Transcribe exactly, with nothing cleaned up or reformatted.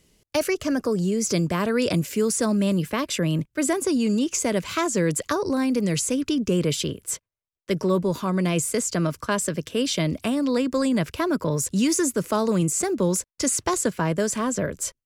Every chemical used in battery and fuel cell manufacturing presents a unique set of hazards outlined in their safety data sheets. The Global Harmonized System of Classification and Labeling of Chemicals uses the following symbols to specify those hazards.